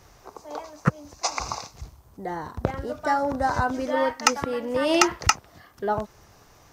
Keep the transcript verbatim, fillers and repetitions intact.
Saya nge-screen screen. Dah, kita udah ambil wood di sini. Langsung